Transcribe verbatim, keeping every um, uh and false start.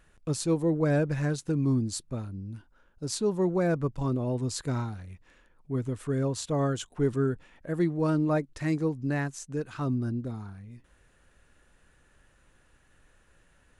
A silver web has the moon spun, a silver web upon all the sky, where the frail stars quiver, every one like tangled gnats that hum and die.